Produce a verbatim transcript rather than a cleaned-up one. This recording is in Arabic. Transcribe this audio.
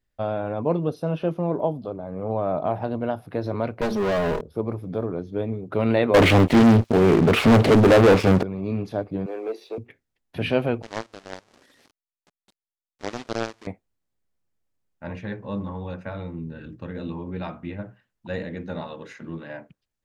انا برضه، بس انا شايف ان هو الافضل. يعني هو اول حاجه بيلعب في كذا مركز وخبره في الدوري الاسباني، وكمان لعيب ارجنتيني، وبرشلونه بتحب اللعيبه الارجنتينيين من ساعه ليونيل ميسي. فشايف هيكون ولا انت رايك ايه؟ انا شايف اه ان هو فعلا الطريقه اللي هو بيلعب بيها لايقه جدا على برشلونه يعني.